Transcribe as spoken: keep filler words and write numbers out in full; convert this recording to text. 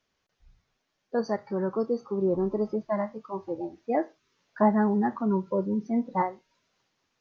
Los arqueólogos descubrieron trece salas de conferencias, cada una con un podium central.